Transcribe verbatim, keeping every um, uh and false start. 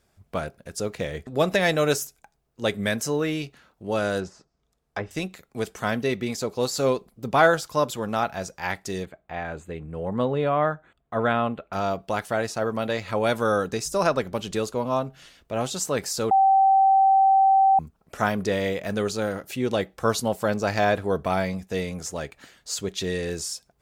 but it's okay. One thing I noticed, like mentally, was I think with Prime Day being so close, so the buyers clubs were not as active as they normally are around uh, Black Friday, Cyber Monday. However, they still had like a bunch of deals going on, but I was just like so Prime Day, and there was a few like personal friends I had who were buying things like Switches,